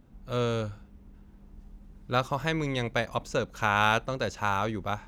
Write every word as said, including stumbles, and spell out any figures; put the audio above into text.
เออแล้วเขาให้มึงยังไป observe class ตั้งแต่เช้าอยู่ปะ